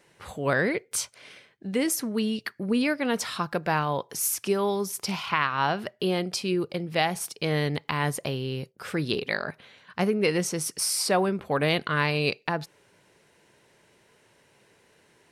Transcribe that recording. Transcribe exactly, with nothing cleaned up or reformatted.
support. This week, we are going to talk about skills to have and to invest in as a creator. I think that this is so important. I absolutely